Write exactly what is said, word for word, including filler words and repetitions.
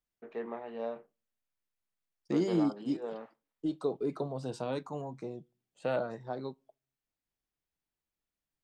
porque hay más allá, pues, de la Sí, y, vida. y, co- y como se sabe como que, o sea, es algo